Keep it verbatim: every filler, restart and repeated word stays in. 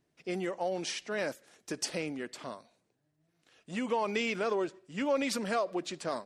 in your own strength to tame your tongue. You're going to need, in other words, you're going to need some help with your tongue.